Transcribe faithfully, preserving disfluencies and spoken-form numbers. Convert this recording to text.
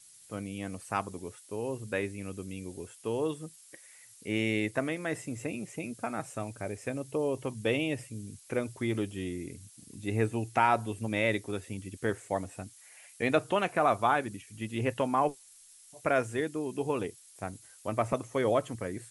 Toninha no sábado gostoso, dezinho no domingo gostoso. E também, mas assim, sem, sem encanação, cara. Esse ano eu tô, tô bem, assim, tranquilo de, de resultados numéricos, assim, de, de performance, sabe? Eu ainda tô naquela vibe, bicho, de, de retomar o prazer do, do rolê, sabe? O ano passado foi ótimo pra isso.